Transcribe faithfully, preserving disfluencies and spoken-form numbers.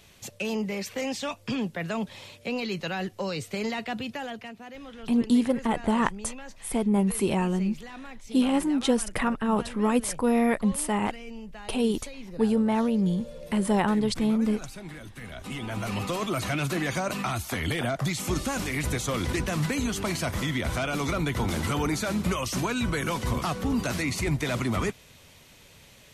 En descenso, perdón, en el litoral oeste. En la capital alcanzaremos los And even at that, said Nancy Allen, he hasn't just come out right square and said, Kate, will you marry me? As I understand it. Y en Andalmotor, las ganas de viajar acelera. Disfrutar de este sol, de tan bellos paisajes y viajar a lo grande con el nuevo Nissan nos vuelve locos. Apúntate y siente la primavera.